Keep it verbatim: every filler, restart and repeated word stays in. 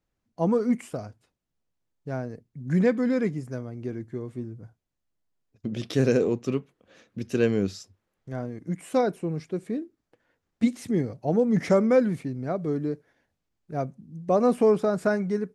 Ama üç saat. Yani güne bölerek izlemen gerekiyor o filmi. Bir kere oturup bitiremiyorsun. Yani üç saat sonuçta film bitmiyor ama mükemmel bir film ya böyle. Ya bana sorsan sen gelip